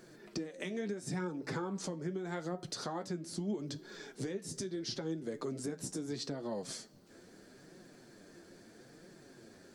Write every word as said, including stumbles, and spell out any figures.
Der Engel des Herrn kam vom Himmel herab, trat hinzu und wälzte den Stein weg und setzte sich darauf.